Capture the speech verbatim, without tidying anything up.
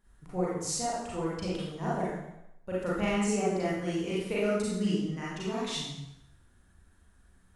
important step toward taking another, but for Pansy, evidently, it failed to lead in that direction.